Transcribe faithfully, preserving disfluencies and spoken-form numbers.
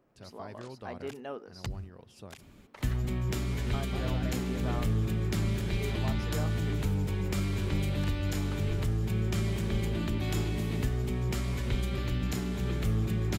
to Slow a five-year-old daughter I didn't know this. and a one-year-old son. Until maybe about two months ago.